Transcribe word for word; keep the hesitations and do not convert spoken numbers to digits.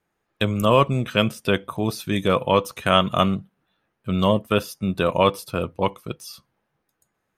Im Norden grenzt der Coswiger Ortskern an, im Nordwesten der Ortsteil Brockwitz.